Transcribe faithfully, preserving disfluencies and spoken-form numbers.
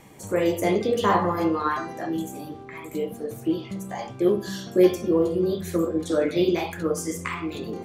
braids, and you can try going on with amazing and beautiful free hairstyle too with your unique floral jewelry like roses and many more.